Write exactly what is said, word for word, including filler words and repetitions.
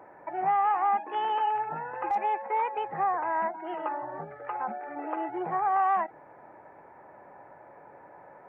दिखा के अपने ही हाथ